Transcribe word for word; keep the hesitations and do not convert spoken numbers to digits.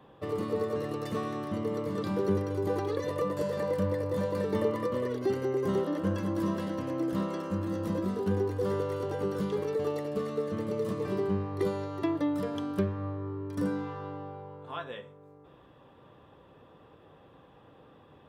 Hi there.